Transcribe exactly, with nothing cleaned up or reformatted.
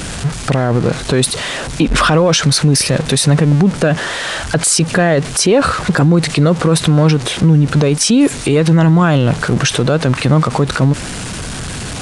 Правда. То есть и в хорошем смысле. То есть она как будто отсекает тех, кому это кино просто может, ну, не подойти, и это нормально, как бы, что, да, там кино какое-то кому